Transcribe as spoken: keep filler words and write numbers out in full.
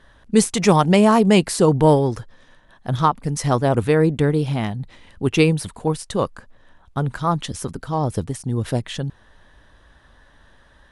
"Mister John, may I make so bold?" And Hopkins held out a very dirty hand, which James of course took, unconscious of the cause of this new affection.